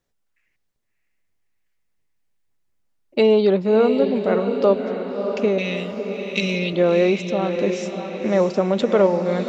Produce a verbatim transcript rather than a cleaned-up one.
Eh, yo les estoy dando a comprar un top que eh, yo había visto antes. Me gusta mucho, pero obviamente